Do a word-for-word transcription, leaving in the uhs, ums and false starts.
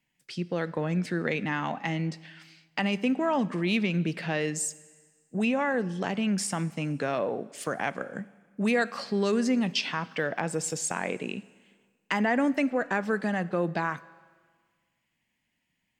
people are going through right now. And, and I think we're all grieving because we are letting something go forever. We are closing a chapter as a society. And I don't think we're ever going to go back